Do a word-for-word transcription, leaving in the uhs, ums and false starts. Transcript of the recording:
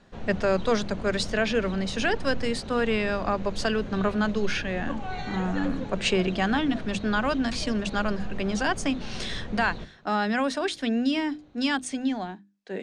Это тоже такой растиражированный сюжет в этой истории об абсолютном равнодушии э, вообще региональных, международных сил, международных организаций. Да, э, мировое сообщество не, не оценило